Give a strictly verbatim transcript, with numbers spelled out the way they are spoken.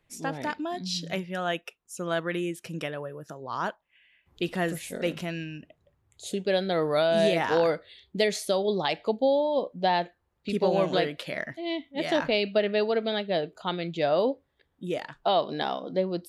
stuff right. that much. Mm-hmm. I feel like celebrities can get away with a lot because sure. they can sweep it under the rug, yeah. or they're so likable that people, people won't were really like, care. Eh, it's yeah. okay. But if it would have been like a common Joe, yeah. Oh no, they would